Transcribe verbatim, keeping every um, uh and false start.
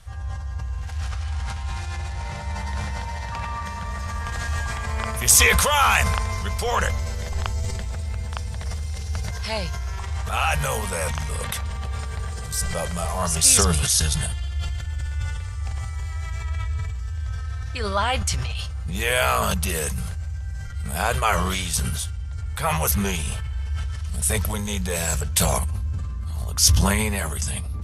If you see a crime, report it. Hey. I know that look. It's about my army Excuse service, me. isn't it? You lied to me. Yeah, I did. I had my reasons. Come with me. I think we need to have a talk. I'll explain everything.